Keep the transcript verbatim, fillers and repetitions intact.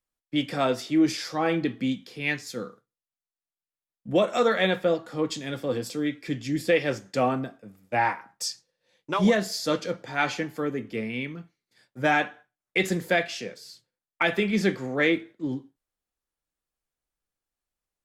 because he was trying to beat cancer. What other N F L coach in N F L history could you say has done that? No he one. has such a passion for the game that it's infectious. I think he's a great